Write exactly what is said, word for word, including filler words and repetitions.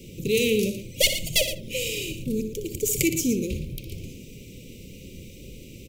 Вот реально. Вот, ах ты скотина.